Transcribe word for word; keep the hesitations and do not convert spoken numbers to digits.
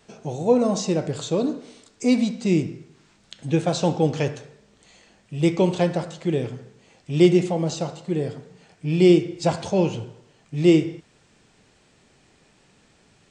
Relancer la personne, éviter de façon concrète les contraintes articulaires, les déformations articulaires, les arthroses, les